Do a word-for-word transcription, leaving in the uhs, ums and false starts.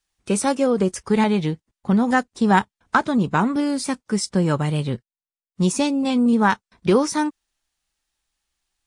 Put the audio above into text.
手作業で作られる、この楽器は、後にバンブーサックスと呼ばれる。にせんねんには、量産